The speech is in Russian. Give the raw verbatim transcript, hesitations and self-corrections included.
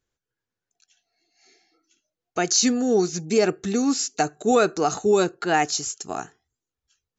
почему у сбер плюс такое плохое качество